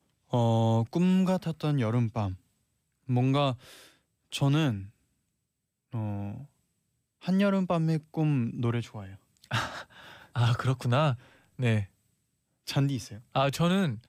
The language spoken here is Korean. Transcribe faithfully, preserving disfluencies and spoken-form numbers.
어, 꿈 같았던 여름밤. 뭔가 저는 어, 한여름밤의 꿈 노래 좋아해요. 아, 그렇구나. 네. 잔디 있어요? 아, 저는